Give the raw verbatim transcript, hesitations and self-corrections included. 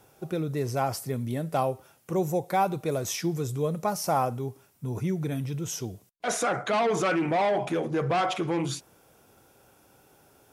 pelo desastre ambiental provocado pelas chuvas do ano passado no Rio Grande do Sul. Essa causa animal, que é o debate que vamos